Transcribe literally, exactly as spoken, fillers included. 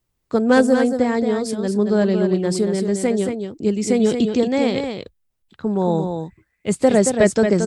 con más de veinte años en el mundo de la iluminación y el diseño, y el diseño, y tiene como este respeto que